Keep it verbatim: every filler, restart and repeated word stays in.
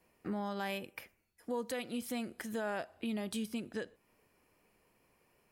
more like, well, don't you think that, you know, do you think that